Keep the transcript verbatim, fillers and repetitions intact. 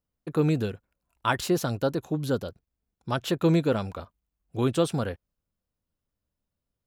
कमी धर, आठशें सांगता ते खूब जातात. मातशे कमी कर आमकां. गोंयचोच मरे.